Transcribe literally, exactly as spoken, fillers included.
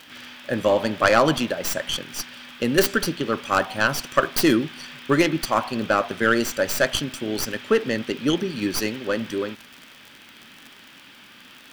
involving biology dissections. In this particular podcast, part two, we're going to be talking about the various dissection tools and equipment that you'll be using when doing